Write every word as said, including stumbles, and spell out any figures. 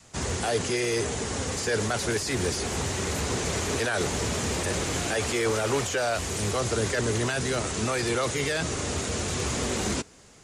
Hay que ser más flexibles en algo. Hay que una lucha en contra del cambio climático no ideológica,